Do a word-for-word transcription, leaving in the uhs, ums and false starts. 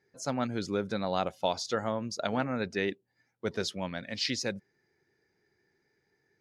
someone who's lived in a lot of foster homes. I went on a date with this woman and she said,